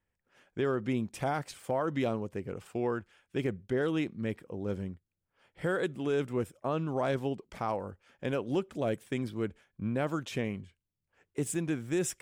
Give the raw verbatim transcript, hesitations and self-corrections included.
They were being taxed far beyond what they could afford. They could barely make a living. Herod lived with unrivaled power, and it looked like things would never change. It's into this